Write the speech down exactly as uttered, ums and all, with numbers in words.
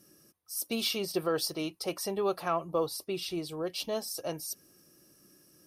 Species diversity takes into account both species richness and species diversity.